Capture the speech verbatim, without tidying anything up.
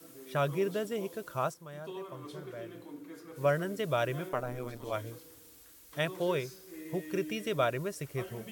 शागिर्द जे हिक ख़ासि मयार ते पहुचण बैदि वर्णनि जे बारे में पढ़ायो वेंदो आहे ऐं पोइ हू कृति जे बारे में सिखे थो।